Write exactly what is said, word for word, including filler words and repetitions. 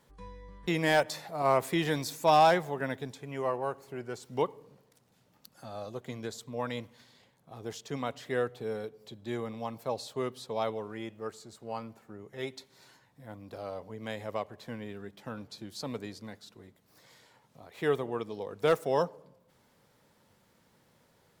Looking at uh, Ephesians five, we're going to continue our work through this book. Uh, looking this morning, uh, there's too much here to, to do in one fell swoop, so I will read verses one through eight, and uh, we may have opportunity to return to some of these next week. Uh, hear the word of the Lord. Therefore,